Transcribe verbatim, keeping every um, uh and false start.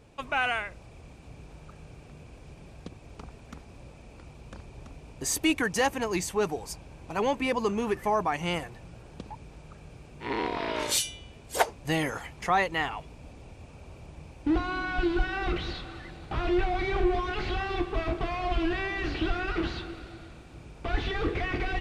better. The speaker definitely swivels, but I won't be able to move it far by hand. There, try it now. My lamps! I know you want some for all these lamps, but you can't get